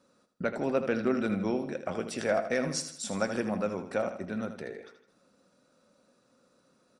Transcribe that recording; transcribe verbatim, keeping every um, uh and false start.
La cour d'appel d'Oldenbourg a retiré à Ernst son agrément d'avocat et de notaire.